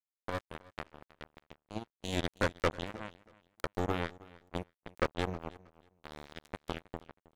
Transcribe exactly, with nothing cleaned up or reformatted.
и решать проблемы, которые не проблемы.